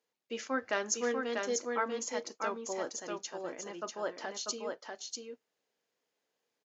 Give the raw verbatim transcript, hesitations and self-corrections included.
Before guns Before were invented, guns were armies invented, had to throw bullets at each other, and if a bullet touched you,